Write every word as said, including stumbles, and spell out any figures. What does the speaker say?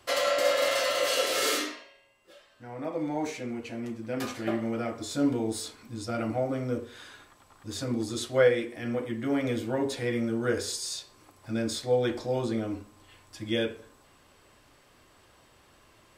Now another motion which I need to demonstrate even without the cymbals is that I'm holding the, the cymbals this way, and what you're doing is rotating the wrists and then slowly closing them to get